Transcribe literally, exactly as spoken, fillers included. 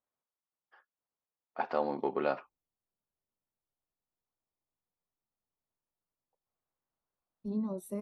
Ha estado muy popular. Y no sé,